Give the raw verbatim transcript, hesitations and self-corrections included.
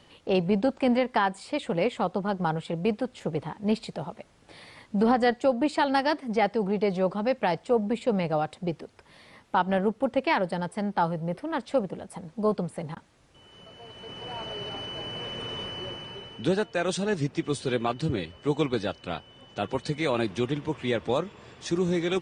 এই বিদ্যুৎ কেন্দ্রের কাজ শেষ হলে শতভাগ মানুষের বিদ্যুৎ সুবিধা নিশ্চিত হবে। দু হাজার চব্বিশ সাল নাগাদ জাতীয় গ্রিডে যোগ হবে প্রায় চব্বিশশো মেগাওয়াট বিদ্যুৎ। পাবনার রূপপুর থেকে আরো জানাচ্ছেন তাওহিদ মিথুন, আর ছবি তুলেছেন গৌতম সিনহা। দু হাজার তেরো সালে ভিত্তিপ্রস্তরের মাধ্যমে প্রকল্পে যাত্রা, তারপর থেকে অনেক জটিল প্রক্রিয়ার পর শুরু হয়ে গেল